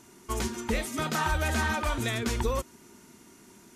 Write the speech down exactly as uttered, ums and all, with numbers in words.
It's my barrel, I run, let we go.